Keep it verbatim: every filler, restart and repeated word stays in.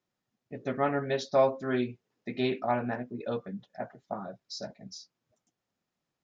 If the runner missed all three, the gate automatically opened after five seconds.